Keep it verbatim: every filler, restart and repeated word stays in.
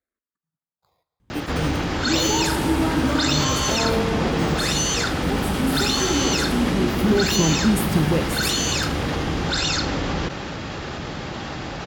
Flow from east to west.